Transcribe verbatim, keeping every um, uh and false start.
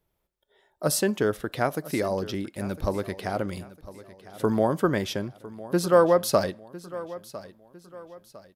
a center for Catholic theology in the Public Academy. For more information, visit our website.